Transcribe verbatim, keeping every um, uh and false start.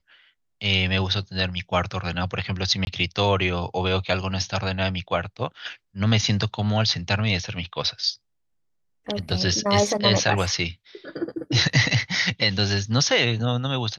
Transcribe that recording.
Eh, me gusta tener mi cuarto ordenado. Por ejemplo, si mi escritorio o veo que algo no está ordenado en mi cuarto, no me siento cómodo al sentarme y hacer mis cosas. Ok, Entonces, no, es, eso no me es algo pasa. así. Entonces, no sé, no, no me gusta.